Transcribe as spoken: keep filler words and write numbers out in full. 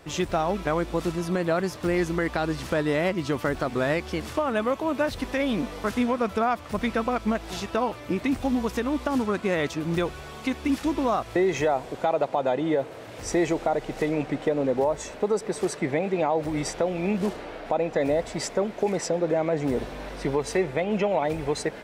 Digital é um encontro dos melhores players do mercado de P L R, de oferta Black. Mano, é a maior comunidade que tem. Pra quem roda tráfego, pra quem trabalha com marketing digital, não tem como você não estar no Black Hat, entendeu? Porque tem tudo lá. Seja o cara da padaria, seja o cara que tem um pequeno negócio, todas as pessoas que vendem algo e estão indo para a internet estão começando a ganhar mais dinheiro. Se você vende online, você